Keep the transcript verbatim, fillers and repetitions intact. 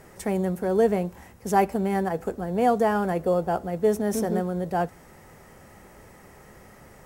train them for a living, because I come in, I put my mail down, I go about my business, mm-hmm. and then when the dog